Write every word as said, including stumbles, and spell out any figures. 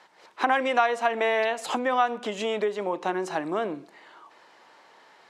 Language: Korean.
하나님이 나의 삶에 선명한 기준이 되지 못하는 삶은